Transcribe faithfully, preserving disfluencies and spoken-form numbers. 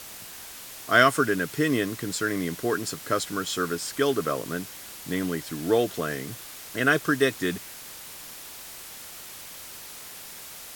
I offered an opinion concerning the importance of customer service skill development, namely through role-playing, and I predicted